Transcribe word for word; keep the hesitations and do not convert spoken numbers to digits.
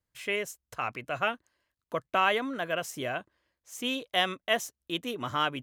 शे स्थापितः कोट्टायम् नगरस्य सी एम् एस् इति महाविद्यालयः